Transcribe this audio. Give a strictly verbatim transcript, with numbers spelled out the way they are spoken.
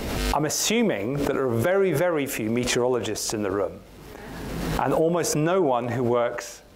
I'm assuming that there are very, very few meteorologists in the room, and almost no one who works